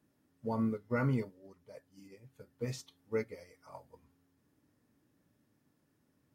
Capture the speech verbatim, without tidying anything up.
Won the Grammy Award that year for Best Reggae Album.